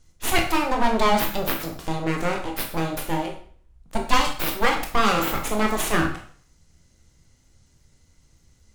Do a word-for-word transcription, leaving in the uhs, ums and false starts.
Shut down the windows instantly, Mother, explained Sue. The ghosts won't bear such another shock.